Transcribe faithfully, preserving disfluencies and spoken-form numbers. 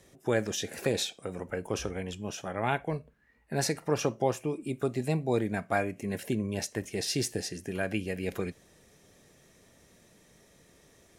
που έδωσε χθες ο Ευρωπαϊκός Οργανισμός Φαρμάκων, ένας εκπρόσωπός του είπε ότι δεν μπορεί να πάρει την ευθύνη μιας τέτοιας σύστασης, δηλαδή για διαφορετική